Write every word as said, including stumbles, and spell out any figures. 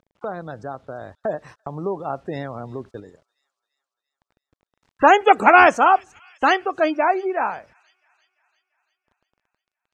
ہے نہ جاتا ہے. ہم لوگ آتے ہیں اور ہم لوگ چلے جاتے ہیں. ٹائم تو کھڑا ہے صاحب, ٹائم تو کہیں جا ہی نہیں رہا ہے.